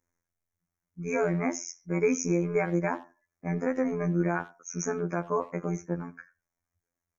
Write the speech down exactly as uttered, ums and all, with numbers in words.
Dioenez, bereizi egin behar dira entretenimendura zuzendutako ekoizpenak.